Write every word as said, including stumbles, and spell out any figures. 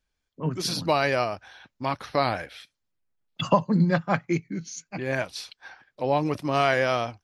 Oh, this is my uh, Mach five. Oh, nice. Yes. Along with my uh,